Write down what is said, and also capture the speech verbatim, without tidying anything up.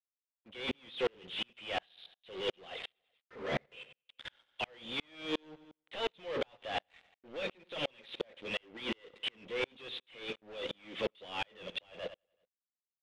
gave you sort of a G P S to live life, correct? Are you, tell us more about that. What can someone expect when they read it? Can they just take what you've applied and apply that